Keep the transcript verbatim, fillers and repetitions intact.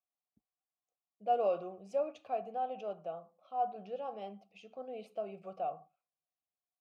Dalgħodu żewġ kardinali ġodda ħadu l-ġurament biex ikunu jistgħu jivvotaw.